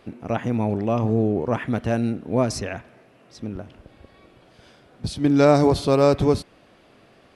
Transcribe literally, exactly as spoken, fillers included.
رحمه الله رحمة واسعة. بسم الله. بسم الله والصلاة والسلام